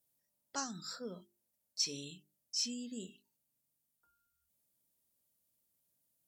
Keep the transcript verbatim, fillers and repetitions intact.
棒喝即激励。